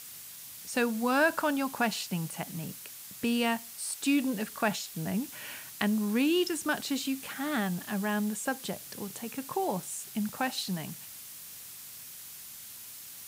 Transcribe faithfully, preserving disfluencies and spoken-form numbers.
So work on your questioning technique. Be a student of questioning and read as much as you can around the subject or take a course in questioning.